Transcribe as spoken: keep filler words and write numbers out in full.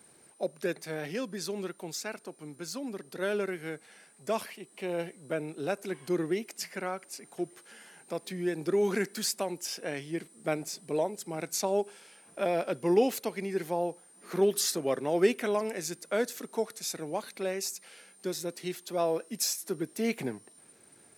op dit uh, heel bijzondere concert op een bijzonder druilerige dag. Ik, uh, ik ben letterlijk doorweekt geraakt. Ik hoop dat u in drogere toestand uh, hier bent beland. Maar het, zal, uh, het belooft toch in ieder geval groots te worden. Al wekenlang is het uitverkocht, is er een wachtlijst. Dus dat heeft wel iets te betekenen.